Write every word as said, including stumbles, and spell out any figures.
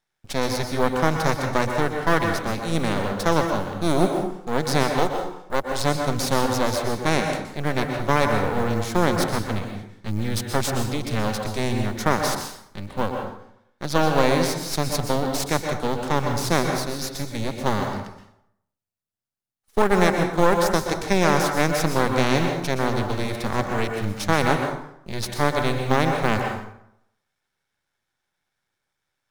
such as if you are contacted by third parties by email or telephone who, for example, represent themselves as your bank, internet provider, or insurance company, and use personal details to gain your trust." End quote. As always, sensible, skeptical common sense is to be applied. Fortinet reports that the Chaos ransomware gang, generally believed to operate from China, is targeting Minecraft